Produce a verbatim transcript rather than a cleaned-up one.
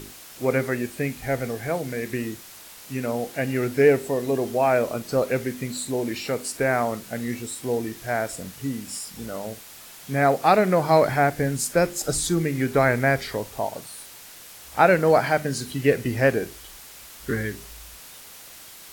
whatever you think heaven or hell may be, you know, and you're there for a little while until everything slowly shuts down and you just slowly pass in peace, you know. Now, I don't know how it happens. That's assuming you die a natural cause. I don't know what happens if you get beheaded. Right.